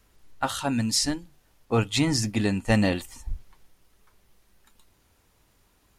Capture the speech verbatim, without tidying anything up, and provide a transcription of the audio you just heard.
Axxam-nsen urǧin zegglen tanalt.